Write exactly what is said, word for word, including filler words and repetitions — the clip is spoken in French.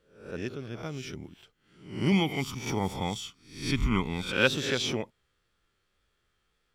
Ça n'étonnerait pas, monsieur Moult. Nous manquons de structure en France. C'est une honte. L'association